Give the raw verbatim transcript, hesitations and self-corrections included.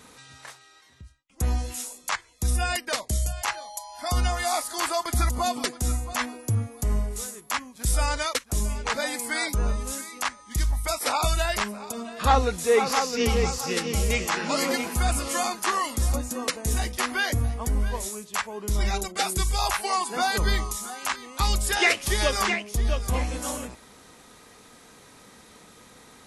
Side note, Culinary Art School is open to the public. Just sign up, pay your fee. You get Professor Holiday. Holiday season, nigga. Or you get Professor Drum Cruise. Take your pick. We got the best of both worlds, baby. O J, get him.